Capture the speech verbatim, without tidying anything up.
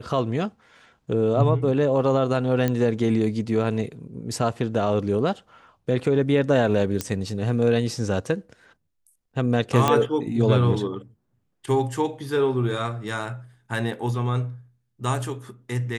kalmıyor. Ee, Hı Ama hı. böyle oralarda hani öğrenciler geliyor gidiyor, hani misafir de ağırlıyorlar. Belki öyle bir yerde ayarlayabilir senin için. Hem öğrencisin zaten, hem Aa, merkeze çok iyi güzel olabilir. olur. Çok çok güzel olur ya. Ya hani o zaman daha çok etle